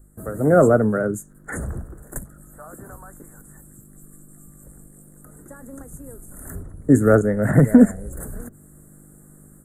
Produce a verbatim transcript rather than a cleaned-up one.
I'm gonna let him res. Charging on my shields. Charging my shields. He's resing, right? Yeah, he's resing.